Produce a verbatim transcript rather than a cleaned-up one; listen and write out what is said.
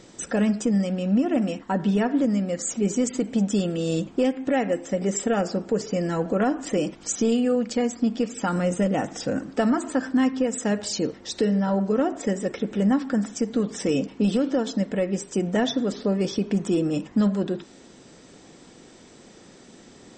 с карантинными мерами, объявленными в связи с эпидемией, и отправятся ли сразу после инаугурации все ее участники в самоизоляцию. Томас Сахнакия сообщил, что инаугурация закреплена в Конституции. Ее должны провести даже в условиях эпидемии, но будут